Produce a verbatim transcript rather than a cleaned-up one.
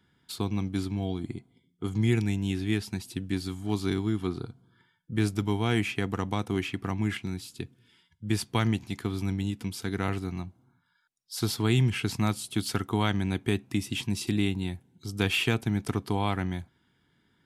в сонном безмолвии, в мирной неизвестности без ввоза и вывоза, без добывающей и обрабатывающей промышленности, без памятников знаменитым согражданам, со своими шестнадцатью церквами на пять тысяч населения, с дощатыми тротуарами,